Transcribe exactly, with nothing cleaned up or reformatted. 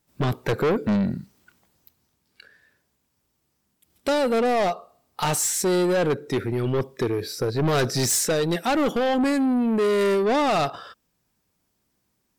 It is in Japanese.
全く、うん、だから圧政であるっていうふうに思ってる人たち、まあ実際にある方面では